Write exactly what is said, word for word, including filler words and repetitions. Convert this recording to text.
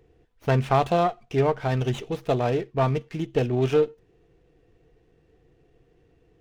Sein Vater Georg Heinrich Osterley war Mitglied der Loge